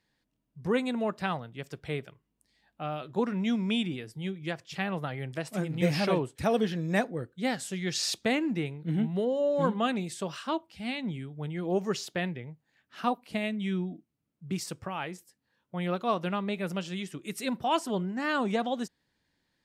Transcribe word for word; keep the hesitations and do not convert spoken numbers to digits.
Bring in more talent. You have to pay them. Uh, go to new medias. New, you have channels now. You're investing uh, in new they have shows. A television network. Yeah, so you're spending mm-hmm. more mm-hmm. money. So how can you, when you're overspending, how can you be surprised when you're like, oh, they're not making as much as they used to? It's impossible now. You have all this